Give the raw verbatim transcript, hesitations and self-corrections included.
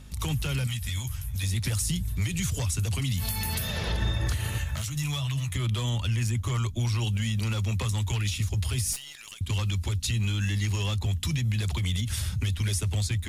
Quant à la météo, des éclaircies, mais du froid cet après-midi. Un jeudi noir donc dans les écoles aujourd'hui. Nous n'avons pas encore les chiffres précis. Le rectorat de Poitiers ne les livrera qu'en tout début d'après-midi. Mais tout laisse à penser que